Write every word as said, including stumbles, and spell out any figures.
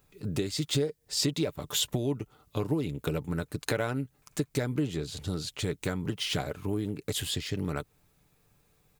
دیسی چھےٚ city of Oxford rowing club منعقد کران تہٕ کیمبرجز ہنٛز چھےٚ کیمبرج شائر روئنگ ایسوسی ایشن منعقد